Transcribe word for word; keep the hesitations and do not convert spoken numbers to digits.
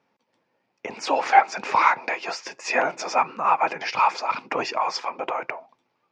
Insofern sind Fragen der justiziellen Zusammenarbeit in Strafsachen durchaus von Bedeutung.